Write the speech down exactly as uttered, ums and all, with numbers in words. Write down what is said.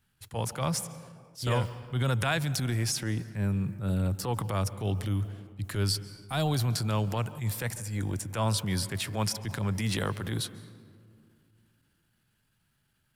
podcast. So yeah. we're going to dive into the history and uh, talk about Cold Blue, because I always want to know what infected you with the dance music that you wanted to become a D J or producer.